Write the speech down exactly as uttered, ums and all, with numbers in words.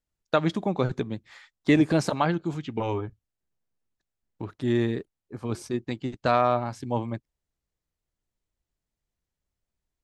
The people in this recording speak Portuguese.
talvez tu concorde também, que ele cansa mais do que o futebol, velho. Porque você tem que estar se movimentando.